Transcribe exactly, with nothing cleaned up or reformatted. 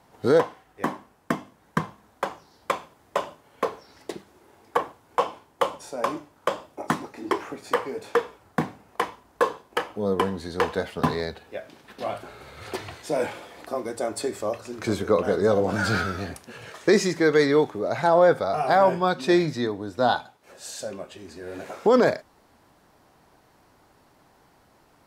Is it? Yeah. So, that's looking pretty good. Well, the rings is all definitely in. Yeah, right. So, can't go down too far because we've got to get the other ones in. Yeah. This is going to be the awkward one. However, oh, how no, much no. easier was that? So much easier, isn't it? Wasn't it?